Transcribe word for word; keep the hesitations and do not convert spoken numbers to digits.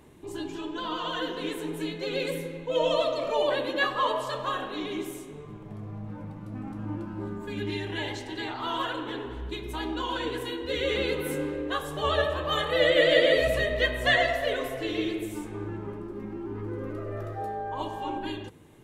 Im Journal lesen Sie dies, Unruhen in der Hauptstadt Paris. Für die Rechte der Armen gibt's ein neues Indiz. Das Volk von Paris sind jetzt selbst die Justiz. Auch von